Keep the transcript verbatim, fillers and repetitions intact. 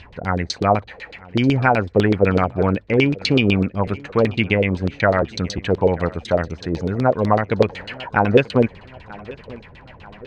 Ali Slot. He has, believe it or not, won eighteen of the twenty games in charge since he took over at the start of the season. Isn't that remarkable? And this one,